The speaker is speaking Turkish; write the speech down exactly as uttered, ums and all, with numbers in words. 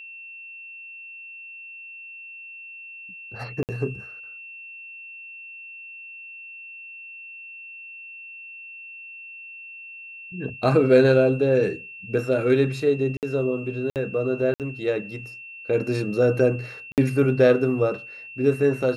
Abi ben herhalde mesela öyle bir şey dediği zaman birine bana derdim ki ya git kardeşim zaten bir sürü derdim var. Bir de senin saçma